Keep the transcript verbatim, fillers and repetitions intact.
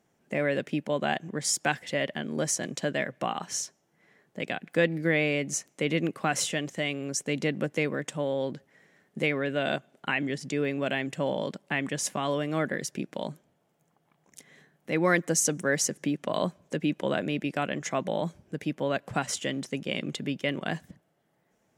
They were the people that respected and listened to their boss. They got good grades. They didn't question things. They did what they were told. They were the, I'm just doing what I'm told. I'm just following orders people. They weren't the subversive people, the people that maybe got in trouble, the people that questioned the game to begin with.